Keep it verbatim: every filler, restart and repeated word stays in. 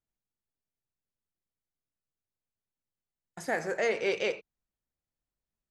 Aspetta, e, e- e-